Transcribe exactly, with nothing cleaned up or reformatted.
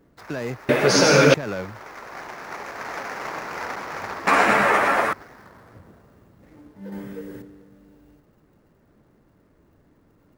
Play for solo cello.